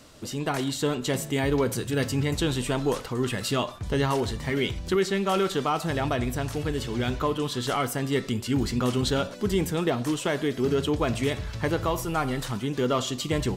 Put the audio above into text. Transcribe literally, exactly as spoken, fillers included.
五星大医生 Justin Edwards 就在今天正式宣布投入选秀。大家好，我是 Terry。这位身高六尺八寸、两百零三公分的球员，高中时是二三届顶级五星高中生，不仅曾两度率队夺得州冠军，还在高四那年场均得到 十七点九